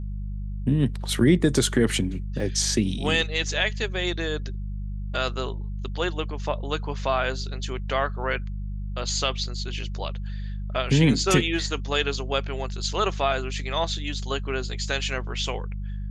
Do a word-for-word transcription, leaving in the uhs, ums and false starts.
Mm, let's read the description. Let's see. When it's activated, uh, the the blade liquefi liquefies into a dark red uh, substance, such as blood. Uh, she mm, can still use the blade as a weapon once it solidifies, but she can also use the liquid as an extension of her sword.